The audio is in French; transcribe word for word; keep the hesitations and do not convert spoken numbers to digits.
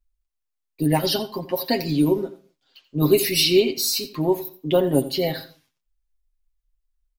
De l'argent qu'emporta Guillaume, nos réfugiés, si pauvres, donnent le tiers.